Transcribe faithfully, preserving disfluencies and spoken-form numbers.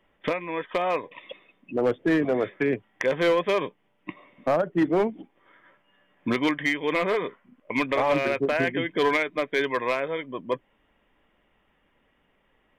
Sir नमस्कार। नमस्ते नमस्ते, कैसे हो सर? हाँ ठीक हूँ। बिल्कुल ठीक हो ना सर? हमें डर रहता है कि कोरोना इतना तेज बढ़ रहा है सर।